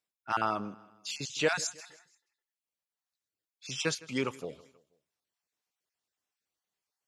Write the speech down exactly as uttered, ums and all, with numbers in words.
Um, she's just, she's just beautiful.